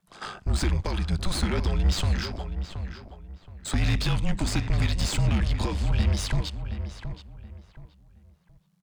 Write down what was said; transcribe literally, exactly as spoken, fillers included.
Nous allons parler de tout cela dans l'émission du jour. Soyez les bienvenus pour cette nouvelle édition de Libre à vous, l'émission qui...